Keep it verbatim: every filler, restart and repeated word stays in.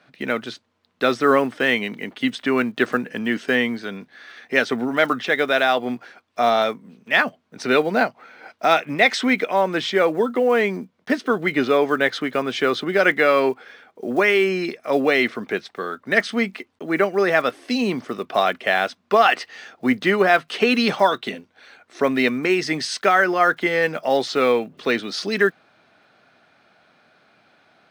you know, just does their own thing and, and keeps doing different and new things. And yeah, so remember to check out that album uh, now. It's available now. Uh, next week on the show, we're going, Pittsburgh week is over next week on the show, so we got to go way away from Pittsburgh. Next week, we don't really have a theme for the podcast, but we do have Katie Harkin from the amazing Skylarkin, also plays with Sleater.